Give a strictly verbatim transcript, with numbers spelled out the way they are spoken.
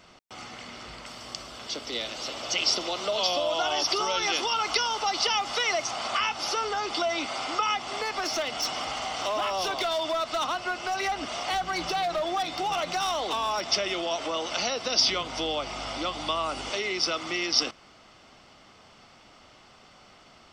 Trippier, it's a decent one, launched oh, forward. That is glorious! Brilliant. What a goal by João Felix! Absolutely magnificent! Oh. That's a goal worth a hundred million every day of the week. What a goal! Oh, I tell you what, Will, this young boy, young man, he is amazing.